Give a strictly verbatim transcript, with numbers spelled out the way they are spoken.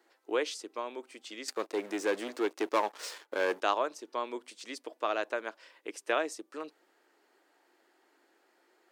Wesh, c'est pas un mot que tu utilises quand t'es avec des adultes ou avec tes parents. Euh, daron, c'est pas un mot que tu utilises pour parler à ta mère, et cetera. Et c'est plein de